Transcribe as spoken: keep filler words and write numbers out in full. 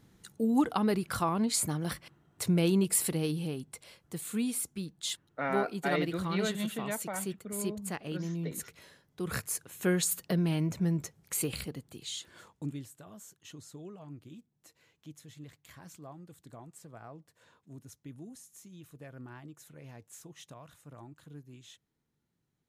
uramerikanisch, nämlich die Meinungsfreiheit, der Free Speech, uh, wo in der amerikanischen Verfassung seit siebzehnhunderteinundneunzig durch das First Amendment gesichert ist. Und weil es das schon so lange gibt, gibt es wahrscheinlich kein Land auf der ganzen Welt, wo das Bewusstsein von dieser Meinungsfreiheit so stark verankert ist